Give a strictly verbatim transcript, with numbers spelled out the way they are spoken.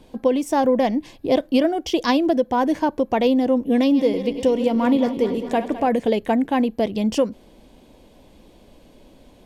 போலீசாருடன் இருநூற்றி ஐம்பது பாதுகாப்பு படையினரும் இணைந்து விக்டோரியா மாநிலத்தில் இக்கட்டுப்பாடுகளை கண்காணிப்பர் என்றும்